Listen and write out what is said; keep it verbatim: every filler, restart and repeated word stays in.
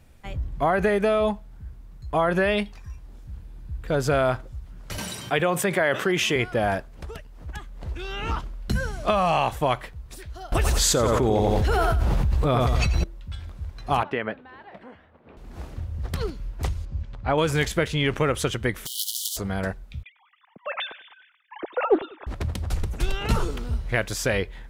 Are they though? Are they? Cause uh, I don't think I appreciate that. Oh fuck! So cool. Ah, oh, damn it! I wasn't expecting you to put up such a big f the matter. I have to say,